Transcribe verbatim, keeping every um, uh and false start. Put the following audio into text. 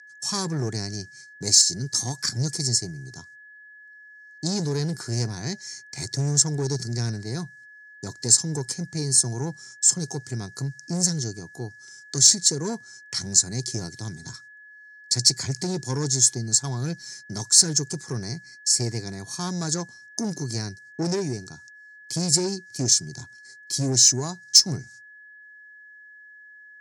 화합을 노래하니 메시지는 더 강력해진 셈입니다. 이 노래는 그해 말 대통령 선거에도 등장하는데요. 역대 선거 캠페인송으로 손에 꼽힐 만큼 인상적이었고 또 실제로 당선에 기여하기도 합니다. 자칫 갈등이 벌어질 수도 있는 상황을 넉살 좋게 풀어내 세대 간의 화합마저 꿈꾸게 한 오늘의 유행가 디제이 디오씨입니다. 디오씨와 춤을.